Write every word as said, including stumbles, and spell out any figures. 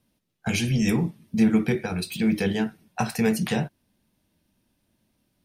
Un jeu vidéo développé par le studio italien Artematica.